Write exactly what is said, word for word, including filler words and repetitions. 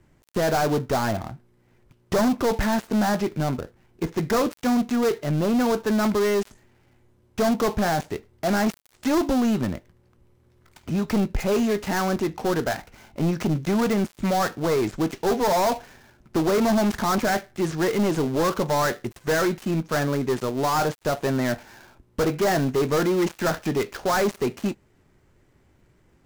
said I would die on. Don't go past the magic number. If the goats don't do it and they know what the number is, don't go past it. And I still believe in it. You can pay your talented quarterback, and you can do it in smart ways, which overall, the way Mahomes' contract is written is a work of art. It's very team-friendly. There's a lot of stuff in there. But again, they've already restructured it twice. They keep